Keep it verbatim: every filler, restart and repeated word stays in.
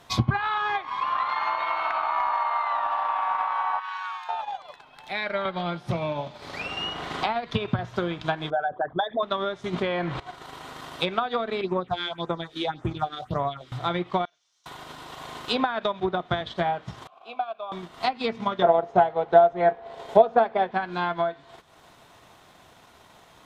Erről van szó. Elképesztő itt lenni veletek. Megmondom őszintén, én nagyon régóta álmodom egy ilyen pillanatról, amikor imádom Budapestet, imádom egész Magyarországot, de azért hozzá kell tennem, hogy